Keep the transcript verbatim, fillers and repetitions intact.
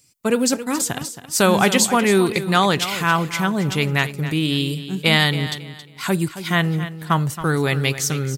But it was a process. So I just want to acknowledge how challenging that can be and how you can come through and make some